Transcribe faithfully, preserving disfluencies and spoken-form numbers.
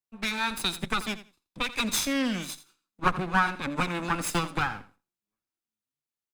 be answers because we pick and choose what we want and when we want to serve God.